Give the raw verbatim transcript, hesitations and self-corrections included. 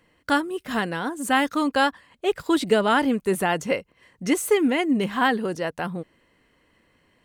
مقامی کھانا ذائقوں کا ایک خوشگوار امتزاج ہے جس سے میں نہال ہو جاتا ہوں۔